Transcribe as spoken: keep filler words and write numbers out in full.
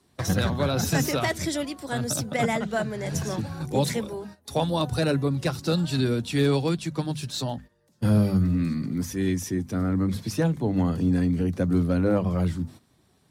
Voilà, c'est ça fait ça. Pas très joli pour un aussi bel album, honnêtement. C'est bon, très beau. Trois mois après l'album cartonne, tu, tu es heureux, tu, comment tu te sens? euh, c'est, c'est un album spécial pour moi. Il a une véritable valeur ajoutée